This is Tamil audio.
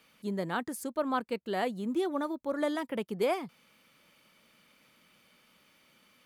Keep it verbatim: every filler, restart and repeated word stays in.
இந்த நாட்டு சூப்பர் மார்க்கெட்ல இந்திய உணவுப் பொருளெல்லாம் கிடைக்குதே.